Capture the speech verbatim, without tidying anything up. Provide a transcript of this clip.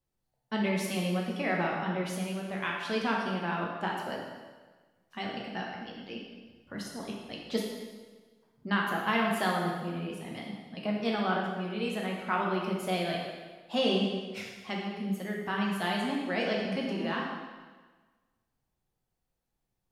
understanding what they care about, understanding what they're actually talking about. That's what I like about community, personally. Like, just not sell. I don't sell in the communities I'm in. Like, I'm in a lot of communities, and I probably could say, like, hey, have you considered buying seismic, right? Like, I could do that.